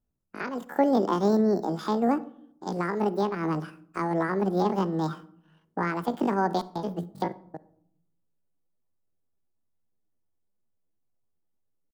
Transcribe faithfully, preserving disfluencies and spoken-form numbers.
عمل كل الأغاني الحلوة اللي عمرو دياب عملها أو اللي عمرو دياب غناها، وعلى فكرة هو بيعترف بالكلام.